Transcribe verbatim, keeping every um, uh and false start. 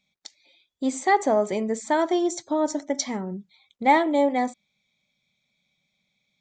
He settled in the southeast part of the town, now known as